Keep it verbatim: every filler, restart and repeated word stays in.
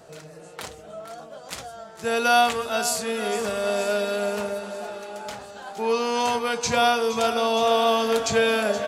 دلم اسیره غروب کربلا که